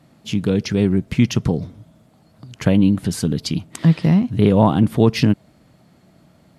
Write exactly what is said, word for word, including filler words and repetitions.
You go to a reputable training facility. Okay. There are unfortunately